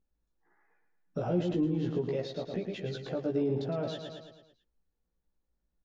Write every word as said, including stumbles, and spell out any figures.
The host and musical guest star pictures cover the entire